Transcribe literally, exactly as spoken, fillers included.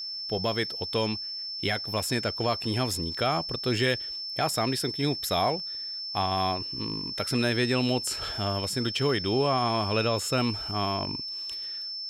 pobavit o tom, jak vlastně taková kniha vzniká, protože já sám, když jsem knihu psal, a tak jsem nevěděl moc vlastně do čeho jdu a hledal jsem